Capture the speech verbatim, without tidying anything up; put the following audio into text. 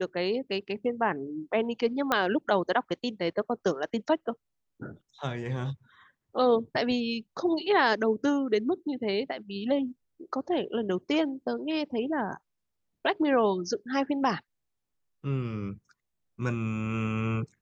được cái cái cái phiên bản Penny kia, nhưng mà lúc đầu tớ đọc cái tin đấy tớ còn tưởng là tin fake cơ. À, vậy hả? Ừ, tại vì không nghĩ là đầu tư đến mức như thế, tại vì lên có thể lần đầu tiên tớ nghe thấy là Black Mirror dựng hai phiên bản. Ừ. Mình